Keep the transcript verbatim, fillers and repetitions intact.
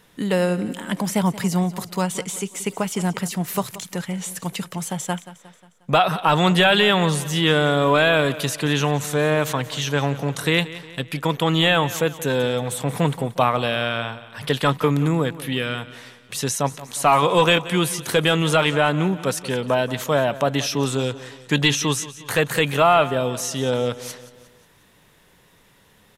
Le, un concert en prison, pour toi, c'est, c'est, c'est quoi ces impressions fortes qui te restent quand tu repenses à ça? Bah, avant d'y aller, on se dit euh, ouais, euh, qu'est-ce que les gens ont fait, enfin qui je vais rencontrer. Et puis quand on y est, en fait, euh, on se rend compte qu'on parle euh, à quelqu'un comme nous. Et puis, euh, puis c'est simple. Ça aurait pu aussi très bien nous arriver à nous, parce que bah, des fois, il n'y a pas des choses euh, que des choses très très graves. Il y a aussi euh,